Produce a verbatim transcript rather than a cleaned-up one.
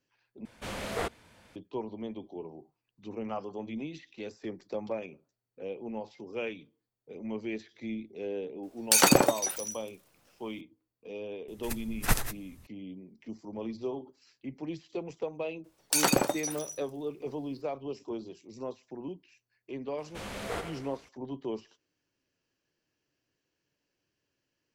em torno do Mendo do Corvo, do reinado de Dom Dinis, que é sempre também uh, o nosso rei, uma vez que uh, o nosso geral também foi uh, Dom Dinis que, que, que o formalizou, e por isso estamos também com este tema a valorizar duas coisas, os nossos produtos endógenos e os nossos produtores.